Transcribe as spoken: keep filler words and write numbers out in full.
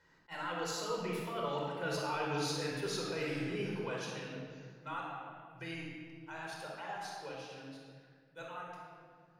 And I was so befuddled because I was anticipating being questioned, not being asked to ask questions, that I